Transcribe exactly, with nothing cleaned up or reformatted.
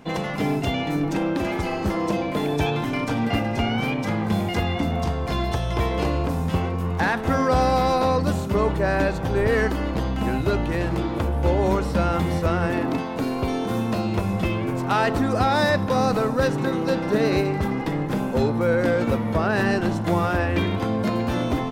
After all the smoke has cleared, you're looking for some sign. It's eye to eye for the rest of the day over the finest wine.